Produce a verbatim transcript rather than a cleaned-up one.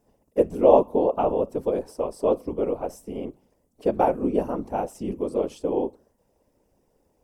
ادراک و عواطف و احساسات روبرو هستیم که بر روی هم تأثیر گذاشته و